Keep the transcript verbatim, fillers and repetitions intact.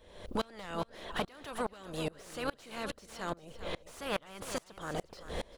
Well, no, I don't overwhelm you. Say what you have to tell me. Say it, I insist upon it.